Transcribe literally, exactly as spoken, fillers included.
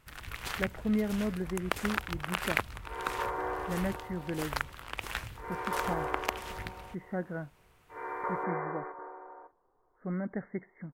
La première noble vérité est Dukkha, la nature de la vie, sa souffrance, ses chagrins et ses joies, son imperfection,